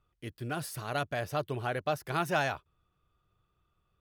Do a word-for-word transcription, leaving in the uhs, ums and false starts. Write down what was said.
اتنا سارا پیسہ تمہارے پاس کہاں سے آیا؟